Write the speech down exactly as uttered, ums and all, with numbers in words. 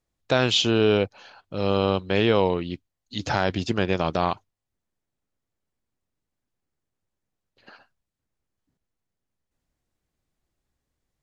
但是呃没有一一台笔记本电脑大。